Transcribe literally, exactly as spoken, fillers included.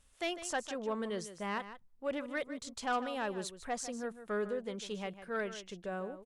Think such a woman as that would have written to tell me I was pressing her further than she had courage to go?